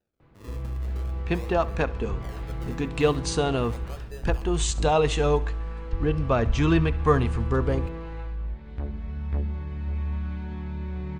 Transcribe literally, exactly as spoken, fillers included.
Pimped Out Pepto, the good gelded son of Pepto's stylish oak, ridden by Julie McBurney from Burbank.